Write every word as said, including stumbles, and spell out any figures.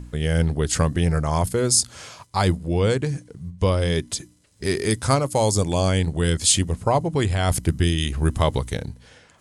in with Trump being in office, I would, but it, it kind of falls in line with she would probably have to be Republican.